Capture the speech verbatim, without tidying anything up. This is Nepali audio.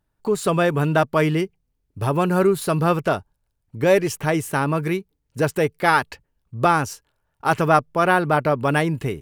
को समयभन्दा पहिले, भवनहरू सम्भवतः गैर स्थायी सामग्री जस्तै काठ, बाँस अथवा परालबाट बनाइन्थे।